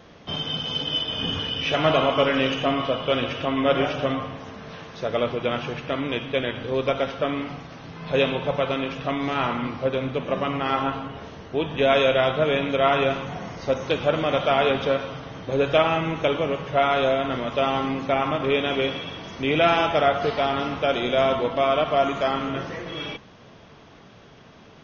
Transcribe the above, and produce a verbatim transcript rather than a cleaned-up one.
शमदमपरिनिष्ठं सत्त्वनिष्ठं वरिष्ठं सकलसुजनशिष्टं नित्यनिर्धूतकष्टं हयमुखपदनिष्ठं मां भजन्तु प्रपन्नाः पूज्याय राघवेन्द्राय सत्यधर्मरताय च भजतां कल्पवृक्षाय नमतां कामधेनवे नीलाकराक्षितानन्तलीलागोपालपालितान्